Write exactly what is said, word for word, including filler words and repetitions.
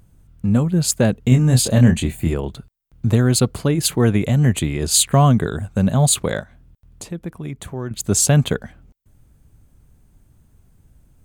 Notice that in this energy field, there is a place where the energy is stronger than elsewhere, typically towards the center.